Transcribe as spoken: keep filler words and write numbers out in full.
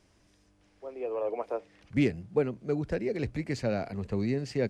Buen día, Eduardo, ¿cómo estás? Bien, bueno, me gustaría que le expliques a, la, a nuestra audiencia